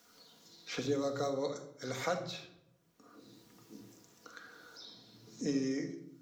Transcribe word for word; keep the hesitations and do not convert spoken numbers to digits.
se lleva a cabo el Hajj y